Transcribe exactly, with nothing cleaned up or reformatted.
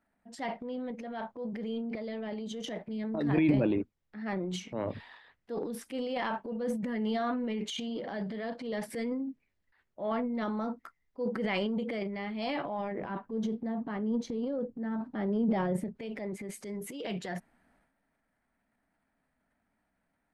चटनी मतलब आपको green colour वाली जो चटनी हम हाँ, खाते ग्रीन हैं, वाली। हाँ जी, हाँ। तो उसके लिए आपको बस धनिया, मिर्ची, अदरक, लहसुन और नमक को ग्राइंड करना है, और आपको जितना पानी चाहिए उतना आप पानी डाल सकते हैं, कंसिस्टेंसी एडजस्ट।